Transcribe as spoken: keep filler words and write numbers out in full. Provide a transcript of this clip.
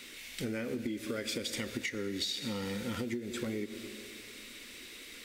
And that would be for excess temperatures, uh, one hundred twenty